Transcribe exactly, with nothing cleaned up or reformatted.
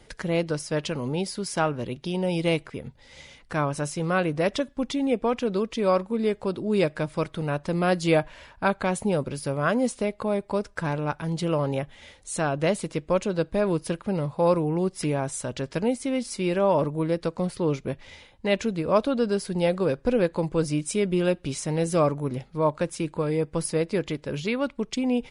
Kredo, svečanu misu, salve regina i rekvijem. Kao sasvim mali dečak, Puccini je počeo da uči orgulje kod ujaka Fortunata Maggija, a kasnije obrazovanje stekao je kod Carla Angelonija. Sa deset je počeo da peva u crkvenom horu u Luci, a sa četrnaest je već svirao orgulje tokom službe. Ne čudi otuda da su njegove prve kompozicije bile pisane za orgulje. Vokaciji koju je posvetio čitav život, Puccini